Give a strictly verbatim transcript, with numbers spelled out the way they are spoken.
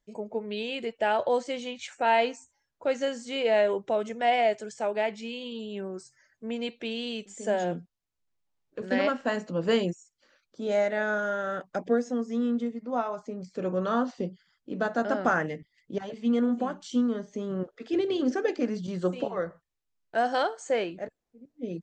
com comida e tal, ou se a gente faz coisas de é, o pão de metro, salgadinhos, mini pizza, Entendi. Eu fui numa né? festa uma vez que era a porçãozinha individual, assim, de estrogonofe e batata Ah, palha. E aí vinha num sim, potinho, assim, pequenininho. Sabe aqueles de sim. isopor? Aham, sei. Era pequenininho.